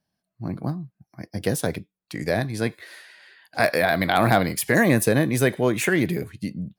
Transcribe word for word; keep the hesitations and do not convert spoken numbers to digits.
I'm like, well, I, I guess I could do that. And he's like, I, I mean, I don't have any experience in it. And he's like, well, sure you do. You,